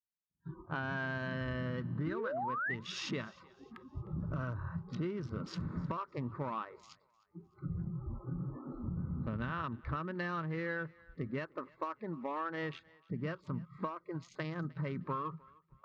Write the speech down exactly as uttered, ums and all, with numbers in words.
Uh, dealing with this shit. Uh, Jesus fucking Christ. So now I'm coming down here to get the fucking varnish, to get some fucking sandpaper.